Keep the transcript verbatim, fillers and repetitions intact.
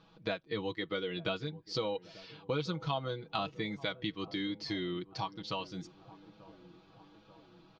that it will get better and it doesn't. So, what are some common uh, things that people do to talk themselves in?